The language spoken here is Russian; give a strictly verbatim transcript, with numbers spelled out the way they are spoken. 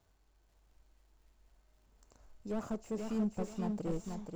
я хочу фильм посмотреть